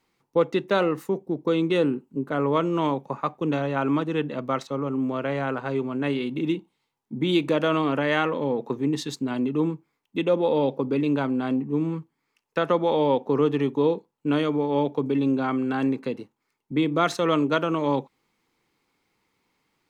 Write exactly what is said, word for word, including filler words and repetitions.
pottital fukku koyngel ngal wanno ko hakkunde Real Madrid e Barcelona mo Real haymo nayi e ɗiɗi bi gadano Real o ko Vinicius nani ɗum ɗiɗoɓo o ko Bellingham nani ɗum tatoɓo o ko Rodrigo nayoɓo o ko Bellingham nani kadi bi Barcelona gadano o